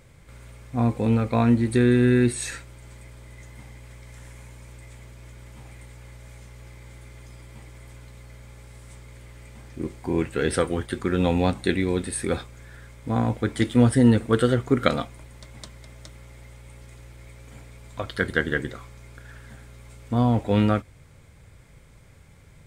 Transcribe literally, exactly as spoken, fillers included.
あ、こんな感じです。ゆっくりと餌が落ちてくるのを待ってるようですが、まあこっち来ませんね。こっちから来るかな。あ、来た来た来た来た。まあこんな